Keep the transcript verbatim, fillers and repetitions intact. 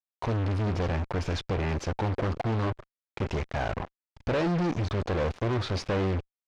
condividere questa esperienza con qualcuno che ti è caro. Prendi il tuo telefono, se stai